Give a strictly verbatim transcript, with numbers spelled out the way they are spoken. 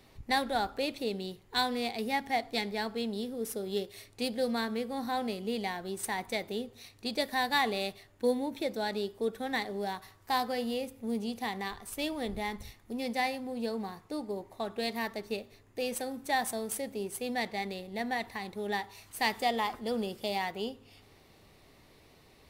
နောက်တော့ပေးဖြေမီအောင်လျင်အရက်ဖက်ပြန်ပြောင်းပေးမည်ဟုဆို၍ဒီပလိုမာမေကွန်းဟောင်းနေလိလာပြီးစာချက်သည်ဒီတခါကလည်းဘုံမှုဖြစ်သွားသည့်ကိုထွန်းနိုင်ဦးကကာကွယ်ရေးဝန်ကြီးဌာနစေးဝန်ထမ်းညွှန်ကြားရေးမှူးရုံးမှသူ့ကိုခေါ်တွဲထားသဖြင့်တေဆုံးကြဆုံးစစ်သည်စေးမှတ်တမ်းနှင့်လက်မှတ်ထိုင်ထိုးလိုက်စာချက်လိုက်လုပ်နေခဲ့ရသည်